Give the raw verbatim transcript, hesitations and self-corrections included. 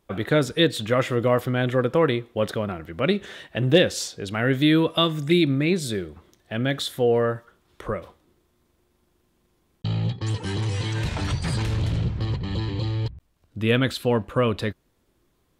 Because it's Joshua Vergara from Android Authority. What's going on, everybody? And this is my review of the Meizu M X four Pro. The M X four Pro takes